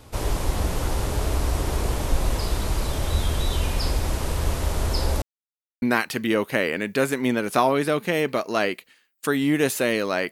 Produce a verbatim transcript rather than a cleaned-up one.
That to be okay. And it doesn't mean that it's always okay, but like for you to say like,